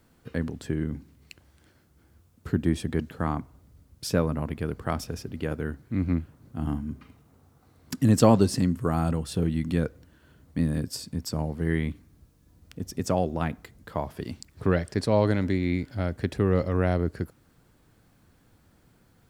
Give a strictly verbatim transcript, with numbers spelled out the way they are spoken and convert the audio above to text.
able to produce a good crop, sell it all together, process it together. Mm-hmm. Um, and it's all the same varietal, so you get, I mean, it's it's all very, it's it's all like coffee. Correct. It's all going to be uh, Caturra Arabica.